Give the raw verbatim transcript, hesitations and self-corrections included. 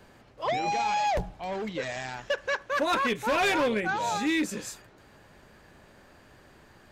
Oh! You got it! Oh yeah! Fucking finally! Jesus!